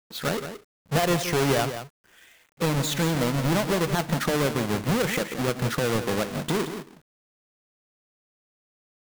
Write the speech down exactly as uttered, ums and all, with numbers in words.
right? That is true, yeah. In streaming, you don't really have control over your viewership, you have control over what you do.